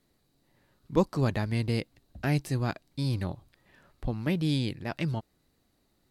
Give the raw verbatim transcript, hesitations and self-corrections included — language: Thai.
僕はダメであいつはいいのผมไม่ดีแล้วไอ้หมอ